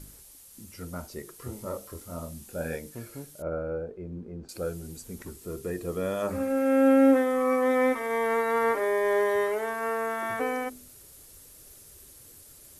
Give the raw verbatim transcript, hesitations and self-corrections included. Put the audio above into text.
dramatic, profound, profound playing mm-hmm. uh, in, in slow movements. Think of uh, Beethoven.